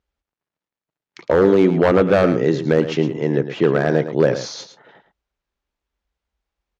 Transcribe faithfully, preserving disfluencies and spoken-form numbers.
Only one of them is mentioned in the Puranic lists.